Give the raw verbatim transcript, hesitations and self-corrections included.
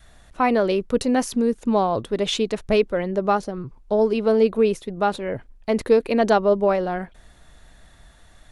Finally, put in a smooth mold with a sheet of paper in the bottom, all evenly greased with butter, and cook in a double boiler.